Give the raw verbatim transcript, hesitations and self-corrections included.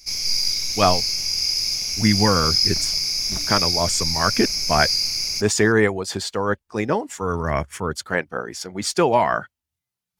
Well, we were. It's we've kind of lost some market, but this area was historically known for uh, for its cranberries, and we still are.